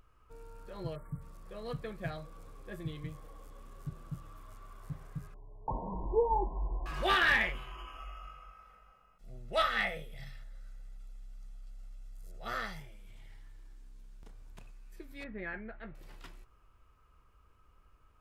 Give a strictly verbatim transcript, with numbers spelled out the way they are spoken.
Don't look. Don't look, don't tell. Doesn't need me. Why? Why? Why? It's confusing. I'm... I'm...